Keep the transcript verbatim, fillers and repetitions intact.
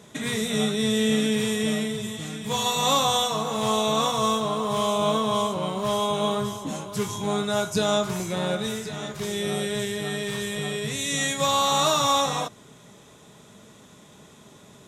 وای تو خونتم غریبی